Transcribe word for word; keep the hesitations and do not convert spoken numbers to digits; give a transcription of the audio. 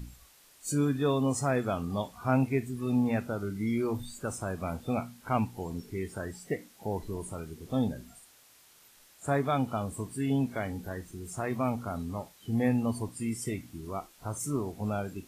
通常の裁判の判決文にあたる理由を付した裁判所が官報に掲載して公表されることになります。裁判官訴追委員会に対する裁判官の罷免の訴追請求は多数行われてき